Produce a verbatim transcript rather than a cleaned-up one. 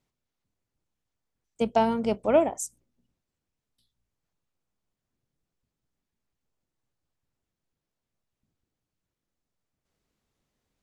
¿Te pagan qué por horas?